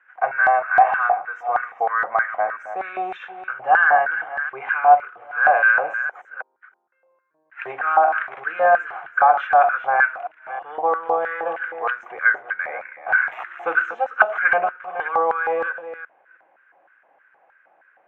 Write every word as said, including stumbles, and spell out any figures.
And then I have this one for my friend Sage. And then we have this. We got Leah's Gotcha Event Polaroid. Where's the opening? So this is just a printed Polaroid